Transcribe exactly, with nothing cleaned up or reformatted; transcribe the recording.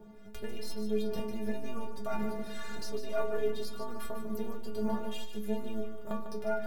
place, and there's a deadly venue out the back. So the outrage is coming from, they want to demolish the venue out the back.